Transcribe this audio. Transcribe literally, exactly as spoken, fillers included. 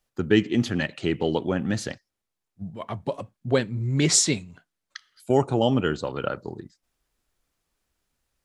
the big internet cable that went missing. Went missing? Four kilometers of it, I believe.